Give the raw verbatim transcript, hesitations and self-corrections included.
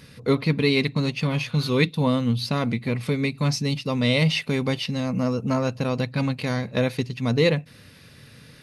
Eu quebrei ele quando eu tinha, acho que uns oito anos, sabe? Que era- foi meio que um acidente doméstico, aí eu bati na, na, na lateral da cama que a- era feita de madeira.